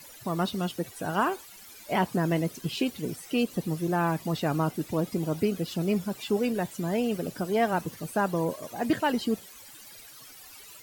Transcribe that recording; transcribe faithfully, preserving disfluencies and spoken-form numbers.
ממש ממש בקצרה. את מאמנת אישית ועסקית, את מובילה, כמו שאמרתי, פרויקטים רבים ושונים הקשורים לעצמאים ולקריירה, בכפר סבא, בכלל אישיות